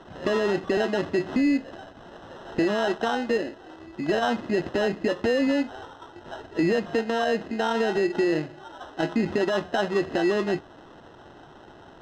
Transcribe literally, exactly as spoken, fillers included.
Solo les queremos decir, señor alcalde, gracias por este apoyo. Y esto no es nada de que aquí se gastan los salones